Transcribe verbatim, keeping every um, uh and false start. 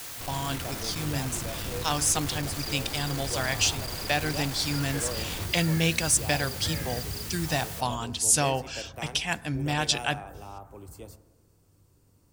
bond with humans, how sometimes we think animals are actually better than humans and make us better people through that bond. So I can't imagine. I,